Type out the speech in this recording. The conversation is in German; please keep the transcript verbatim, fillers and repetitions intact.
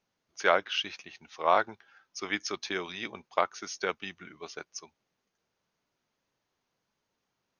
sozialgeschichtlichen Fragen sowie zur Theorie und Praxis der Bibelübersetzung.